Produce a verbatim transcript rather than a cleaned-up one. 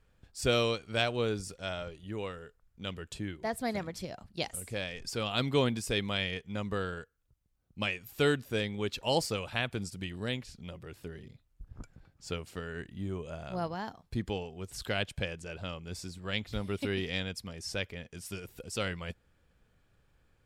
So that was uh, your number two. That's my thing. number two. Yes. Okay. So I'm going to say my number, my third thing, which also happens to be ranked number three. So for you um, wow, wow. people with scratch pads at home, this is ranked number three, and it's my second. It's the th- sorry my